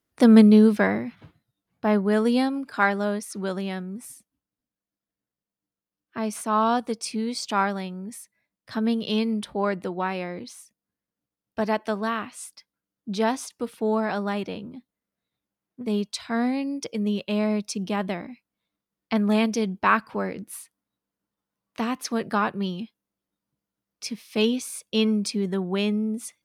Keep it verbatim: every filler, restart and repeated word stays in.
The Maneuver by William Carlos Williams. I saw the two starlings coming in toward the wires, but at the last, just before alighting, they turned in the air together and landed backwards. That's what got me. To face into the wind's